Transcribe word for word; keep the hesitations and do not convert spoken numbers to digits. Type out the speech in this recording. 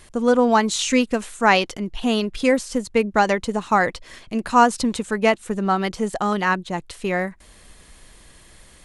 The little one's shriek of fright and pain pierced his big brother to the heart and caused him to forget for the moment his own abject fear.